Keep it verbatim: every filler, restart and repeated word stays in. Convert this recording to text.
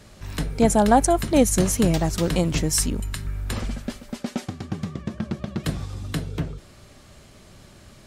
There's a lot of places here that will interest you.